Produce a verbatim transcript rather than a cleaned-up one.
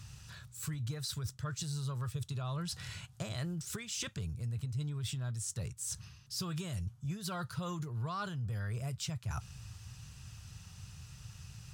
free gifts with purchases over fifty dollars, and free shipping in the contiguous United States. So again, use our code Roddenberry at checkout.